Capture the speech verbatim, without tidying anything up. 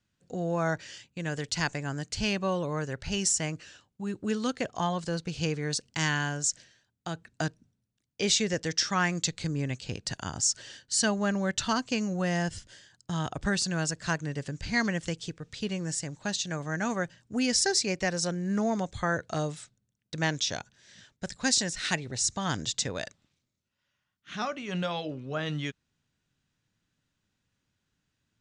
or, you know, they're tapping on the table or they're pacing. We, we look at all of those behaviors as a, a issue that they're trying to communicate to us. So when we're talking with uh, a person who has a cognitive impairment, if they keep repeating the same question over and over, we associate that as a normal part of dementia. But the question is, how do you respond to it? How do you know when you